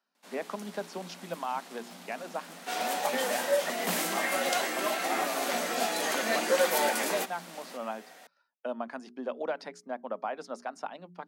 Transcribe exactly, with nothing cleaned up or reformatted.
Wer Kommunikationsspiele mag, wer sich gerne Sachen merken muss, oder halt, äh, man kann sich Bilder oder Text merken oder beides und das Ganze eingepackt